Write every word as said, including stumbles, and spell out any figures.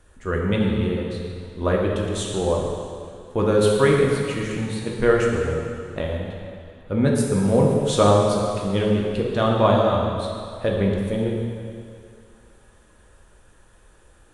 during many years, laboured to destroy, for those free institutions had perished with him, and, amidst the mournful silence of a community kept down by arms, had been defended